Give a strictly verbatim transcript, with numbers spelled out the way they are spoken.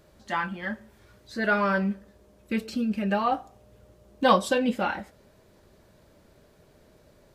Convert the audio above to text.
down here. Sit on fifteen candela. No, seventy-five.